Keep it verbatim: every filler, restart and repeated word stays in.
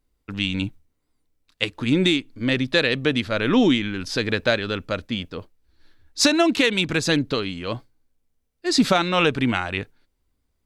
Salvini. E quindi meriterebbe di fare lui il segretario del partito. Se non che mi presento io. E si fanno le primarie.